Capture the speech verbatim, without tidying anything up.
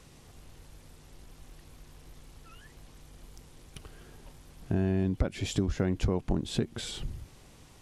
And battery still showing twelve point six.